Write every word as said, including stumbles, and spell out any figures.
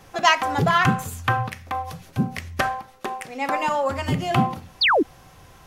Back to my box. We never know what we're gonna do.